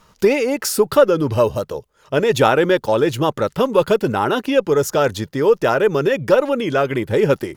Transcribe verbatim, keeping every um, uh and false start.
તે એક સુખદ અનુભવ હતો અને જ્યારે મેં કોલેજમાં પ્રથમ વખત નાણાકીય પુરસ્કાર જીત્યો ત્યારે મને ગર્વની લાગણી થઈ હતી.